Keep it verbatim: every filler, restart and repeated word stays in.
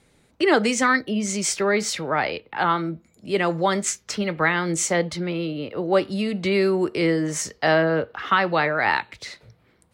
You know, these aren't easy stories to write. Um, you know, once Tina Brown said to me, what you do is a high wire act.